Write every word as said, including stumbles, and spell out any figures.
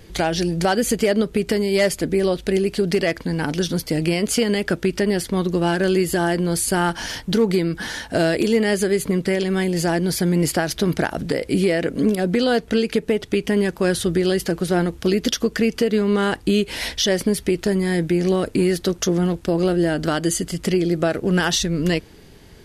tražili. dvadeset jedno pitanje jeste bilo otprilike u direktnoj nadležnosti agencije. Neka pitanja smo odgovarali zajedno sa drugim e, ili nezavisnim telima ili zajedno sa Ministarstvom pravde. Jer bilo je otprilike pet pitanja koja su bila iz takozvanog političkog kriterijuma i šesnaest pitanja je bilo iz tog čuvanog poglavlja dvadeset tri ili bar u našim nekim